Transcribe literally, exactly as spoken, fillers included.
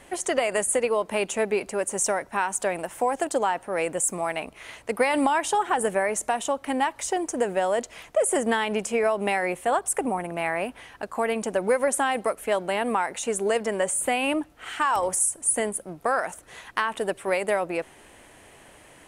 Today, the city will pay tribute to its historic past during the fourth of July parade this morning. The Grand Marshal has a very special connection to the village. This is ninety-two-year-old Mary Phillips. Good morning, Mary. According to the Riverside Brookfield Landmark, she's lived in the same house since birth. After the parade, there will be a